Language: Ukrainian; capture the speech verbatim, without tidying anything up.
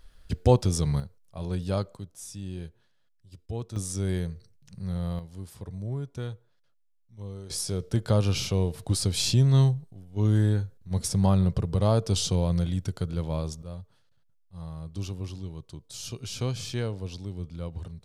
гіпотезами, але як ці гіпотези ви формуєте? Ось ти кажеш, що вкусовщину ви максимально прибираєте, що аналітика для вас, да? Дуже важливо тут. Що, що ще важливо для обґрунтування?